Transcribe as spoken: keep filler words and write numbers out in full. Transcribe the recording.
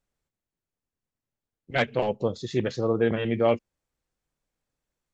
È top, sì sì, beh, se vado a vedere Miami Dolphins